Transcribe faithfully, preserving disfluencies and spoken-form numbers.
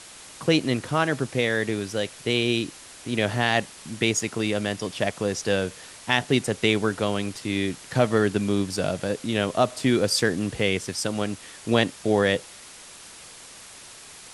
Clayton and Connor prepared, it was like they, you know, had basically a mental checklist of athletes that they were going to cover the moves of, uh, you know, up to a certain pace. If someone went for it,